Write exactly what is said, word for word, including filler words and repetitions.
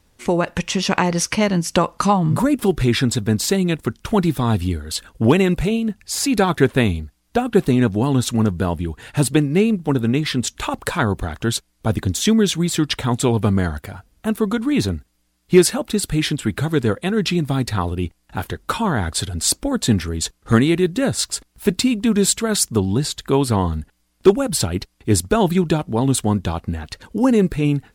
Info at patricia itis kedens dot com. Grateful patients have been saying it for twenty-five years. When in pain, see Doctor Thane. Doctor Thane of Wellness One of Bellevue has been named one of the nation's top chiropractors by the Consumers Research Council of America, and for good reason. He has helped his patients recover their energy and vitality after car accidents, sports injuries, herniated discs, fatigue due to stress, the list goes on. The website is bellevue dot wellness one dot net. When in pain,